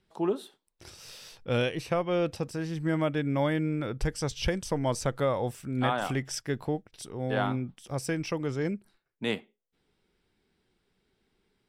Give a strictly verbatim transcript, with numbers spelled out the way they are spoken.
Cooles? Äh, ich habe tatsächlich mir mal den neuen Texas Chainsaw Massacre auf Netflix ah, ja. geguckt. Und ja. hast du den schon gesehen? Nee.